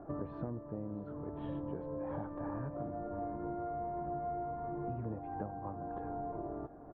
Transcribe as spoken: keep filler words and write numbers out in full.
There's some things which just have to happen, even if you don't want them to.